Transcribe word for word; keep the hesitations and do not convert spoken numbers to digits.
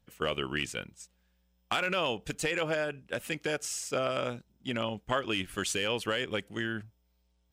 for other reasons. I don't know. Potato Head, I think that's, uh, you know, partly for sales, right? Like we're